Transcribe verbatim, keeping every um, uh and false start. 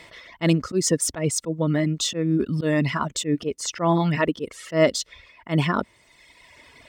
an inclusive space for women to learn how to get strong, how to get fit, and how